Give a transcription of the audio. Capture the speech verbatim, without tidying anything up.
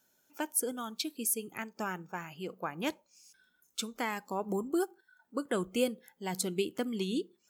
Vắt sữa non trước khi sinh an toàn và hiệu quả nhất. Chúng ta có bốn bước. Bước đầu tiên là chuẩn bị tâm lý.